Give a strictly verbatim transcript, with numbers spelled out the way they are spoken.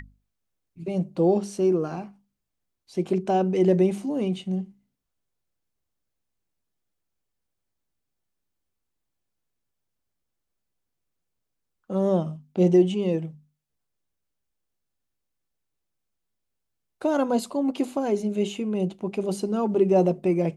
Inventor, sei lá. Sei que ele tá, ele é bem influente, né? Ah, perdeu dinheiro. Cara, mas como que faz investimento? Porque você não é obrigado a pegar